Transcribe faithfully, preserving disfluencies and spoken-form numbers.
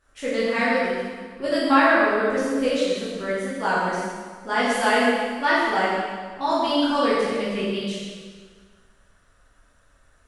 treated heritage, with admirable representations of birds and flowers, life-size, lifelike, all being colored to imitate nature.